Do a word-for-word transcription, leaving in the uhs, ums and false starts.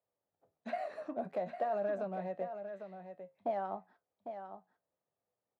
Okei, okay, täällä resonoi okay, heti. Täällä resonoi heti. Joo, joo.